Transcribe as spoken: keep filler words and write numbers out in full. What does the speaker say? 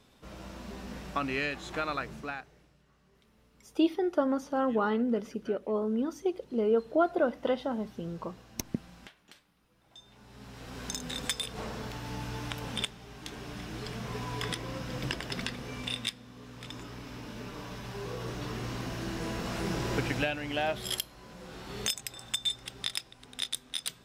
on the edge, kind of like flat. Stephen Thomas Erlewine del sitio AllMusic le dio cuatro estrellas de cinco. Put your Glen ring last.